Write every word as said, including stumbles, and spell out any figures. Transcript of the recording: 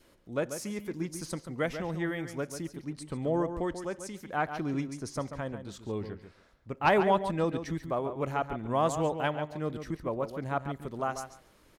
Let's see if it leads to some congressional hearings. Let's see if it leads to more reports. Let's see if it actually leads to some kind of disclosure. But I want to know the truth about what happened in Roswell. I want to know the truth about what's been happening for the last